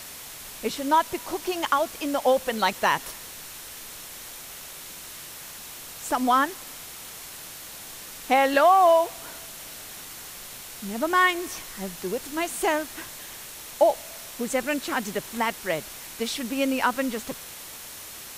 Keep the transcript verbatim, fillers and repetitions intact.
It should not be cooking out in the open like that. Someone? Hello? Never mind, I'll do it myself. Oh, who's ever in charge of the flatbread? This should be in the oven just a